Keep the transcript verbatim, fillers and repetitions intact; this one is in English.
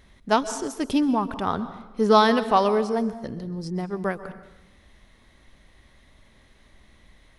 Thus, as the king walked on, his line of followers lengthened and was never broken.